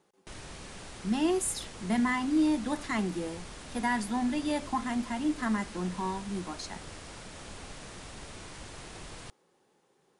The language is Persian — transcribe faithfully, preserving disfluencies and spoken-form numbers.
مصر به معنی دو تنگه که در زمره کهن‌ترین تمدن‌ها میباشد.